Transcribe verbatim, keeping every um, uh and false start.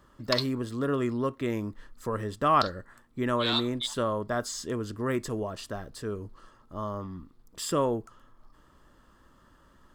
that he was literally looking for his daughter. You know what yeah. I mean? So that's it was great to watch that too. Um, so